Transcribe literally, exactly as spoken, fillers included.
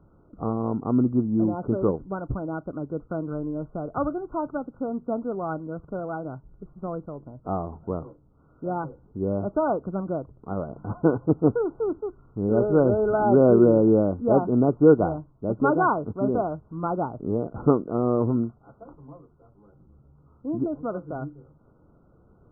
Um, I'm going to give you and control. I want to point out that my good friend Rainier said, oh, we're going to talk about the transgender law in North Carolina. This is all he told me. Oh, well. Yeah. Yeah. That's all right, because I'm good. All right. yeah, that's right. Yeah, yeah, yeah. yeah. That's, and that's your guy. Yeah. That's, that's my guy, guy right yeah. there. My guy. Yeah. um, I said some other stuff. You didn't say some other stuff.